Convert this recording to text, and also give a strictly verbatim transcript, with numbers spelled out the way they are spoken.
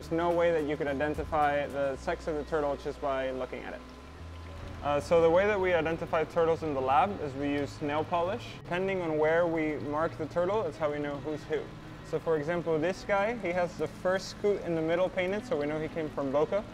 There's no way that you could identify the sex of the turtle just by looking at it. Uh, so the way that we identify turtles in the lab is we use nail polish. Depending on where we mark the turtle, it's how we know who's who. So for example, this guy, he has the first scoot in the middle painted, so we know he came from Boca.